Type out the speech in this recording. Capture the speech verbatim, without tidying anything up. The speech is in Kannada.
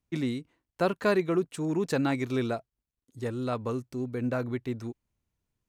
ಅಂಗ್ಡಿಲಿ ತರ್ಕಾರಿಗಳು ಚೂರೂ ಚೆನ್ನಾಗಿರ್ಲಿಲ್ಲ, ಎಲ್ಲ ಬಲ್ತು ಬೆಂಡಾಗ್ಬಿಟಿದ್ವು.